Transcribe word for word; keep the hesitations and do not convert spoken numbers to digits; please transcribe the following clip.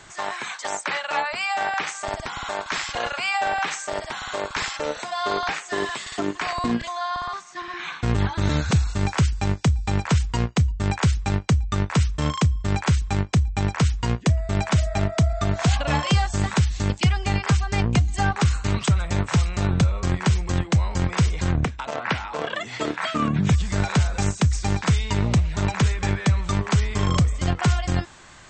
Just me rabiosa, rabiosa, closer, move closer. Rabiosa, if you don't get enough, I'll make it double. I'm trying to have fun and love you, but you want me. I like how you got a lot of sex appeal. I don't play, baby, I'm for real. See the bodies and